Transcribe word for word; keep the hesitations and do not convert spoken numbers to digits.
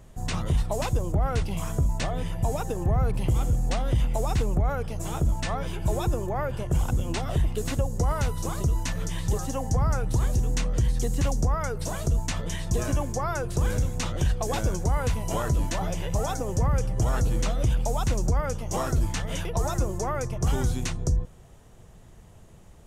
Oh, I've been working. Oh, I've been working. Oh, I've been working. Oh, I've been working. Get to the works. Get to the works. Get to the works. Get to the works. Oh, I've been working. Oh, I've been working. Oh, I've been working. Oh, I've been working.